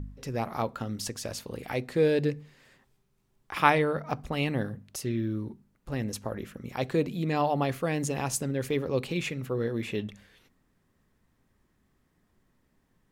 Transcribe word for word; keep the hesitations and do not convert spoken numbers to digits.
to that outcome successfully. I could hire a planner to plan this party for me. I could email all my friends and ask them their favorite location for where we should